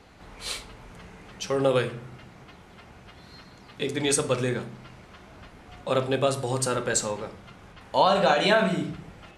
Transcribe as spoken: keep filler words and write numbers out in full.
छोड़ना भाई, एक दिन ये सब बदलेगा और अपने पास बहुत सारा पैसा होगा और गाड़ियां भी।